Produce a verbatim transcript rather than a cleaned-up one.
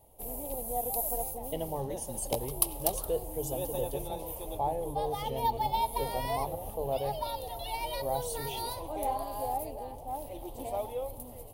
In a more recent study, Nesbitt presented a different phylogeny with a monophyletic Rauisuchia.